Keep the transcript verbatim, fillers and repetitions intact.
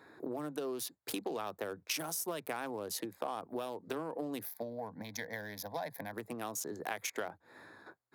one of those people out there, just like I was, who thought, well, there are only four major areas of life and everything else is extra.